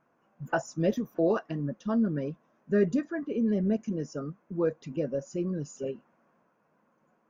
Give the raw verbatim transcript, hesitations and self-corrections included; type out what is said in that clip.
Thus metaphor and metonymy, though different in their mechanism, work together seamlessly.